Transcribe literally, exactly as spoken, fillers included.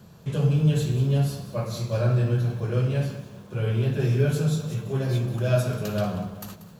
Estos niños y niñas participarán de nuestras colonias provenientes de diversas escuelas vinculadas al programa,